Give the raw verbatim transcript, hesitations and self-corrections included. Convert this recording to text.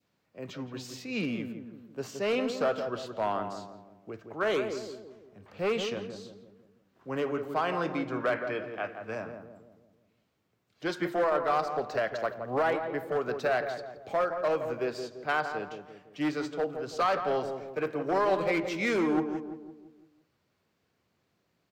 and to receive the same such response with grace and patience when it would finally be directed at them. Just before our gospel text, like right before the text, part of this passage, Jesus told the disciples that if the world hates you,